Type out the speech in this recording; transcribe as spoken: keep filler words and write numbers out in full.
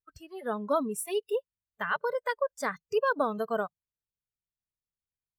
ଆଙ୍ଗୁଠିରେ ରଙ୍ଗ ମିଶେଇକି ତାପରେ ତାକୁ ଚାଟିବା ବନ୍ଦ କର।